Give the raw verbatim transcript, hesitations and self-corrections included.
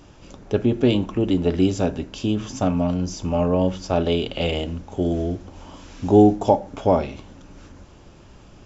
the people included in the list are the Keith Simmons, Maarof Salleh and Goh Koh Pui